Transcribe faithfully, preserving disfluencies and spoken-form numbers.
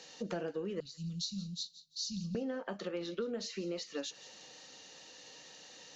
de reduïdes dimensions s'il·lumina a través d'unes finestres